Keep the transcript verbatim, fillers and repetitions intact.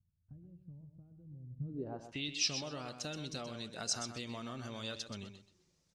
اگر شما فرد ممتازی هستید، شما راحت‌تر می‌توانید از همپیمانان حمایت کنید.